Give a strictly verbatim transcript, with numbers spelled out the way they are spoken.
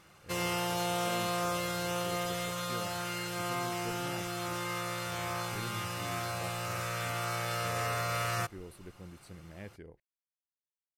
sulle condizioni meteo